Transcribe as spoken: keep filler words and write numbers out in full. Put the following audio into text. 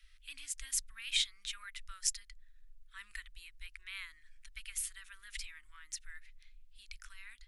In his desperation, George boasted, "I'm going to be a big man, the biggest that ever lived here in Winesburg," he declared.